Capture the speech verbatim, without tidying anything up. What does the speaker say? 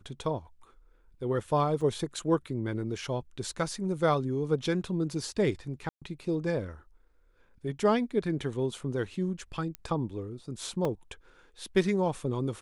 to talk. There were five or six working men in the shop discussing the value of a gentleman's estate in County Kildare. They drank at intervals from their huge pint tumblers and smoked, spitting often on the